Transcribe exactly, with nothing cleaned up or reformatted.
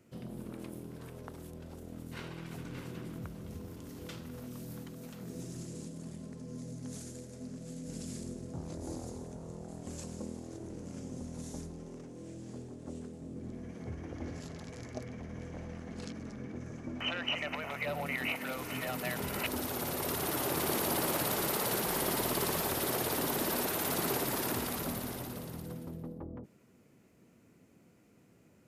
Searching, I believe we got one of your strobes down there.